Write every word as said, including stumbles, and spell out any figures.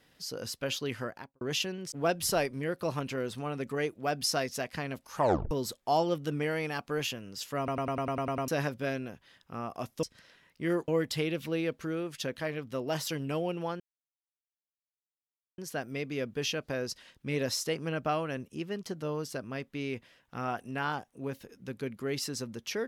especially her apparitions. Website Miracle Hunter is one of the great websites that kind of chronicles all of the Marian apparitions from to have been uh, authoritatively approved to kind of the lesser known ones that maybe a bishop has made a statement about, and even to those that might be uh, not with the good graces of the church.